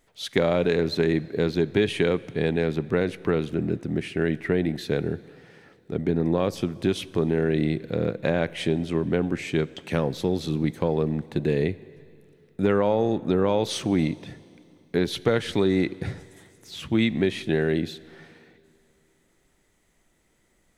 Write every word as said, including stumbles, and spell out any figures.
Scott, as a, as a bishop and as a branch president at the Missionary Training Center, I've been in lots of disciplinary uh, actions or membership councils, as we call them today. They're all, they're all sweet, especially sweet missionaries